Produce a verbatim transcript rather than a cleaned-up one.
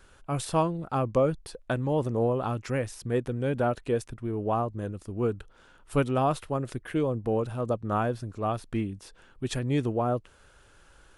Our song, our boat, and more than all, our dress, made them no doubt guess that we were wild men of the wood, for at last one of the crew on board held up knives and glass beads, which I knew the wild